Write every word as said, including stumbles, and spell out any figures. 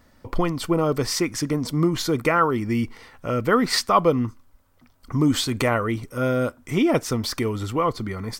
A points win over six against Musa Gary, the uh, very stubborn Musa Gary. Uh, he had some skills as well, to be honest.